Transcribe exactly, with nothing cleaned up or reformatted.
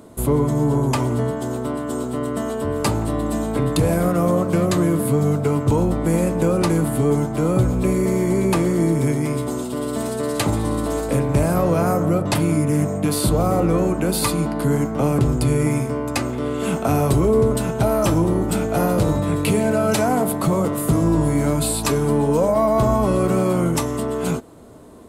And down on the river, the boatman delivered the news. And now I repeat it to swallow the secret untamed. Oh, oh, oh, can a knife cut through your still water?